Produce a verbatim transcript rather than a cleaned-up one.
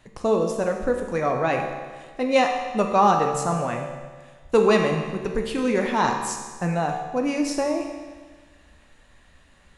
clothes that are perfectly all right, and yet look odd in some way. The women with the peculiar hats, and the, what do you say?